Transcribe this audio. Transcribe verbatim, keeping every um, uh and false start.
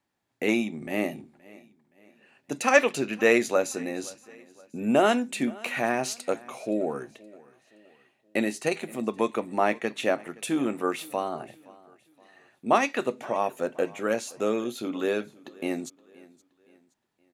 Amen. The title to today's lesson is None to Cast a Cord, and it's taken from the book of Micah chapter two and verse five. Micah the prophet addressed those who lived in